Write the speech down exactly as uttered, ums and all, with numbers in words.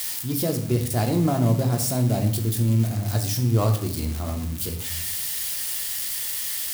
یکی از بهترین منابع هستن برای اینکه بتونیم از ایشون یاد بگیریم. همون که